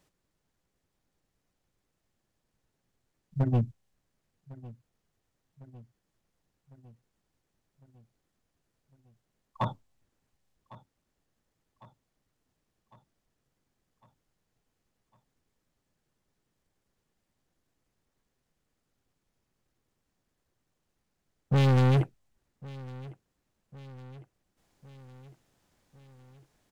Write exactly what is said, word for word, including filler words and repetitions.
Uhum. Uhum. Uhum. Uhum. Uhum. Uhum. Uhum. Uhum. Uhum. Uhum. Uhum.